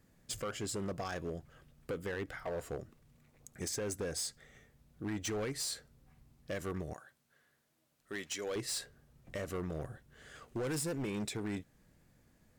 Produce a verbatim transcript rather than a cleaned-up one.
verses in the Bible, but very powerful. It says this: rejoice evermore. Rejoice evermore. What does it mean to rejoice